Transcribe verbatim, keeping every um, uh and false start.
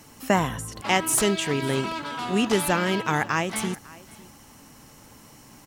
fast. At CenturyLink, we design our I T